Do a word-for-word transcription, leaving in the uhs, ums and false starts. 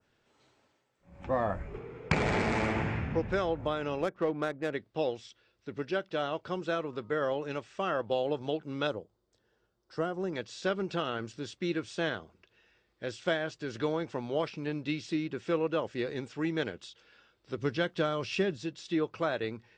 Fire. Propelled by an electromagnetic pulse, the projectile comes out of the barrel in a fireball of molten metal, traveling at seven times the speed of sound, as fast as going from Washington, D C to Philadelphia in three minutes. The projectile sheds its steel cladding